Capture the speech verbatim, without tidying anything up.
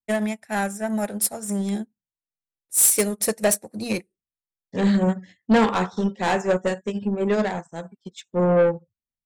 eu na minha casa, morando sozinha, se eu se eu tivesse pouco dinheiro. Aham. Não, aqui em casa eu até tenho que melhorar, sabe, que tipo